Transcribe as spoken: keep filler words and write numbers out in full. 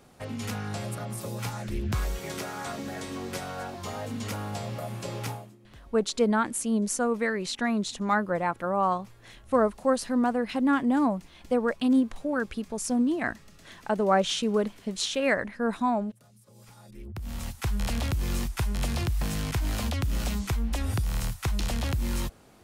Which did not seem so very strange to Margaret after all, for of course her mother had not known there were any poor people so near. Otherwise she would have shared her home.